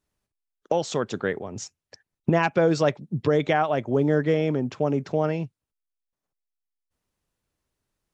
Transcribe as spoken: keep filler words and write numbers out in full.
all sorts of great ones. Napo's like breakout like winger game in twenty twenty.